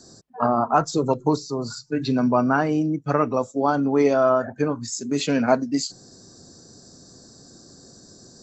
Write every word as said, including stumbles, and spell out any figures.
uh, Acts of Apostles, page number nine, paragraph one, where the pen of distribution had this